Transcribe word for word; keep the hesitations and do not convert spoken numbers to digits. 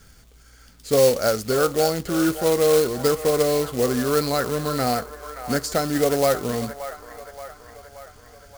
So as they're going through your photo, their photos, whether you're in Lightroom or not, next time you go to Lightroom,